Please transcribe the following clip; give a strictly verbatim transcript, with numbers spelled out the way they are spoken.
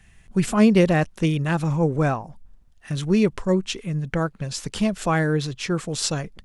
We find it at the Navajo Well. As we approach in the darkness, the campfire is a cheerful sight.